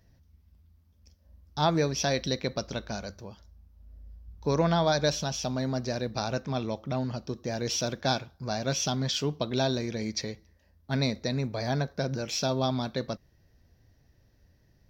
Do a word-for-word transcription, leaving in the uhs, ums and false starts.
આ વ્યવસાય એટલે કે પત્રકારત્વ. કોરોના વાયરસના સમયમાં જ્યારે ભારતમાં લોકડાઉન હતું ત્યારે સરકાર વાયરસ સામે શું પગલાં લઈ રહી છે અને તેની ભયાનકતા દર્શાવવા માટે